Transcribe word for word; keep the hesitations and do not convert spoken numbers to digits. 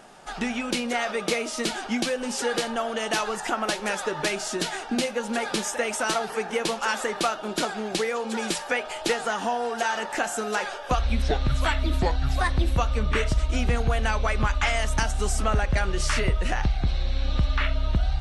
Do you need navigation? You really should've known that I was coming like masturbation. Niggas make mistakes, I don't forgive them, I say fuck them. Cause when real me's fake, there's a whole lot of cussing like fuck you, fuck you, fuck you, fuck you, fuck you, fucking bitch. Even when I wipe my ass, I still smell like I'm the shit.